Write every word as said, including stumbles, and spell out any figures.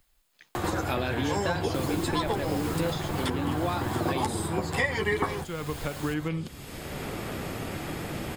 A la dieta sovint feia preguntes en llengua ainu. To have a pet raven.